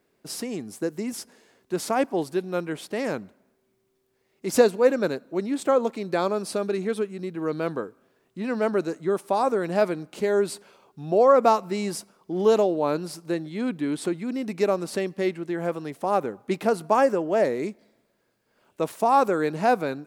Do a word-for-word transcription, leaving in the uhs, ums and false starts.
scenes that these disciples didn't understand. He says, wait a minute, when you start looking down on somebody, here's what you need to remember. You need to remember that your Father in heaven cares more about these little ones than you do, so you need to get on the same page with your Heavenly Father. Because, by the way, the Father in heaven